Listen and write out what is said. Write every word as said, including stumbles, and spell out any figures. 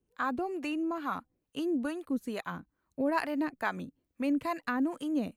ᱟᱫᱚᱢ ᱫᱤᱱ ᱢᱟᱦᱟᱸ ᱤᱧ ᱵᱟᱹᱧ ᱠᱩᱥᱤᱭᱟᱜᱼᱟ ᱚᱲᱟᱜ ᱨᱮᱱᱟᱜ ᱠᱟᱹᱢᱤ, ᱢᱮᱱᱠᱷᱟᱱ ᱟᱱᱩ ᱤᱧᱮ